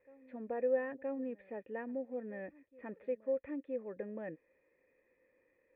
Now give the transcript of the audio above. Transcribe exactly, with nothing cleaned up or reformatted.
सम्बारुआ गावनि फिसाज्ला महरनो सानस्त्रिखौ थांखि हरदोंमोन।